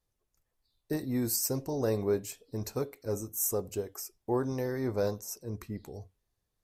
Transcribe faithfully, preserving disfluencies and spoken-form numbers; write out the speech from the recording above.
It used simple language and took as its subjects ordinary events and people.